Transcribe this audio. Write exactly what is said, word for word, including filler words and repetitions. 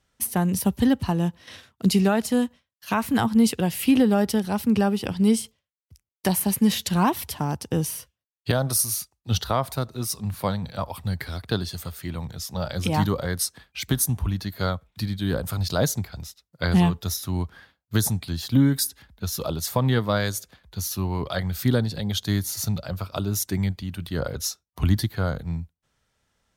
Dann ist doch Pillepalle. Und die Leute raffen auch nicht, oder viele Leute raffen, glaube ich, auch nicht, dass das eine Straftat ist. Ja, und dass es eine Straftat ist und vor allem auch eine charakterliche Verfehlung ist. Ne? Also ja. die du als Spitzenpolitiker, die, die du dir einfach nicht leisten kannst. Also, ja. dass du wissentlich lügst, dass du alles von dir weißt, dass du eigene Fehler nicht eingestehst. Das sind einfach alles Dinge, die du dir als Politiker in